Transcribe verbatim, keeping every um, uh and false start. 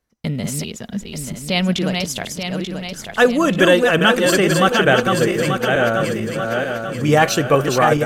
in this season. Stan, would you like to start? Stan, would you like to start? I would, but I, I'm not going to say much about it because I think uh, we actually both arrived